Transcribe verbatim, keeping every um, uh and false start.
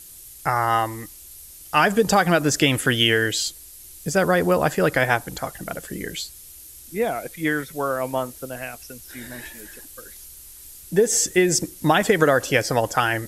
Um, I've been talking about this game for years. Is that right, Will? I feel like I have been talking about it for years. Yeah, if years were a month and a half since you mentioned it just first. This is my favorite R T S of all time.